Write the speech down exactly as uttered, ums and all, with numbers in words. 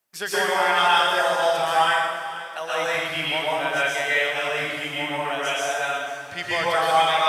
Things are going on out there all the time. L A P D won't investigate. L A P D won't arrest them. People are talking about